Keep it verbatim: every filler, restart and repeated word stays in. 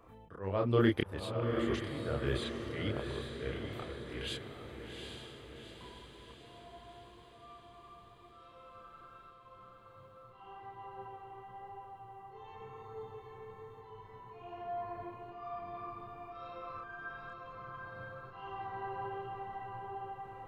rogándole que cesara las hostilidades que iba a proceder a rendirse.